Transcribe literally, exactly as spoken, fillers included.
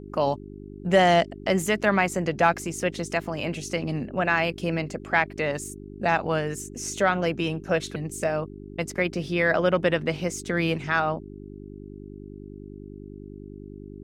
The azithromycin to doxy switch is definitely interesting. And when I came into practice, that was strongly being pushed. And so it's great to hear a little bit of the history and how